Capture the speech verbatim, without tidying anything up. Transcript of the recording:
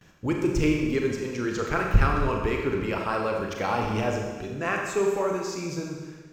With the Tate and Gibbons injuries, are kind of counting on Baker to be a high-leverage guy. He hasn't been that so far this season.